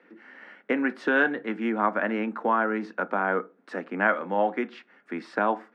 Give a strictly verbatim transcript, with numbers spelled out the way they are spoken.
In return, if you have any inquiries about taking out a mortgage for yourself,